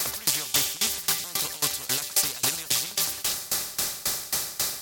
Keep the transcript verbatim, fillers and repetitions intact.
plusieurs défis, entre autres l'accès à l'énergie,